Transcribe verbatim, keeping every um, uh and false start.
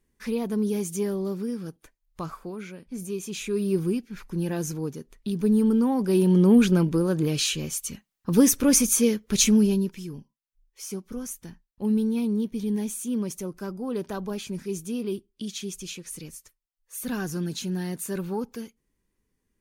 Рядом я сделала вывод. Похоже, здесь еще и выпивку не разводят, ибо немного им нужно было для счастья. Вы спросите, почему я не пью? Все просто. У меня непереносимость алкоголя, табачных изделий и чистящих средств. Сразу начинается рвота